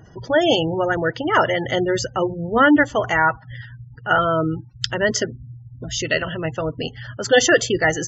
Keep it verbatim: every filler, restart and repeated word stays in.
playing while I'm working out. And, and there's a wonderful app. Um, I meant to, oh shoot, I don't have my phone with me. I was going to show it to you guys. It's